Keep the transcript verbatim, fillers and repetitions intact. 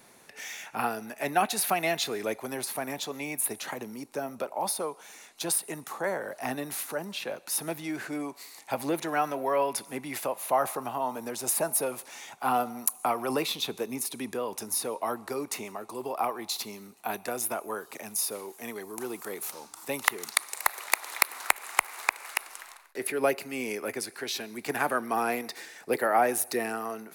Um, and not just financially, like when there's financial needs, they try to meet them, but also just in prayer and in friendship. Some of you who have lived around the world, maybe you felt far from home, and there's a sense of um, a relationship that needs to be built. And so our Go team, our global outreach team, uh, does that work. And so anyway, we're really grateful. Thank you. If you're like me, like as a Christian, we can have our mind, like our eyes down,